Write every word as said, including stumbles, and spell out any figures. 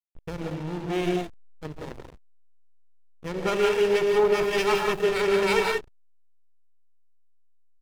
المبين ينبغي أن يكون في غفلة عن العبد